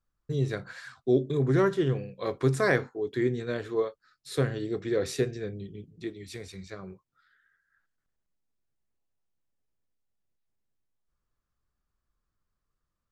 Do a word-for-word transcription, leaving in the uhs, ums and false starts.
印象，我我不知道这种呃不在乎对于您来说算是一个比较先进的女女女女性形象吗？